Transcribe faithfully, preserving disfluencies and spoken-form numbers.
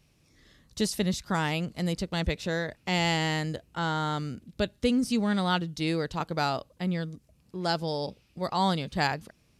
just finished crying, and they took my picture. And um, but things you weren't allowed to do or talk about, and your level were all in your tag.